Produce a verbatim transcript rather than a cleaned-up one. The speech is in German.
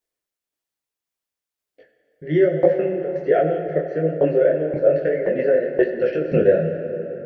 Wir hoffen, dass die anderen Fraktionen unsere Änderungsanträge in dieser Hinsicht unterstützen werden.